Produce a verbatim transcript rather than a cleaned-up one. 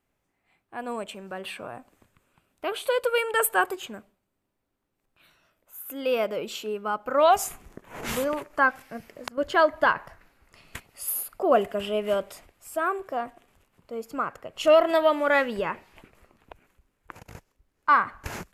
Оно очень большое. Так что этого им достаточно. Следующий вопрос был так, звучал так. Сколько живет самка, то есть матка, черного муравья? А.